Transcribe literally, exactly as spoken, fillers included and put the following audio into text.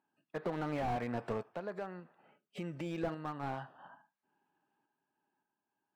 itong nangyari na to, talagang hindi lang mga